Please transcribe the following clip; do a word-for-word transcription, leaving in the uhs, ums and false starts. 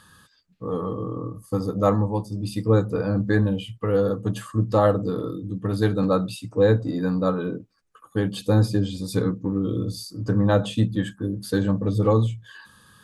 Uh, fazer, dar uma volta de bicicleta apenas para, para desfrutar de- do prazer de andar de bicicleta e de andar a percorrer distâncias se- por eh, determinados sítios que, que sejam prazerosos.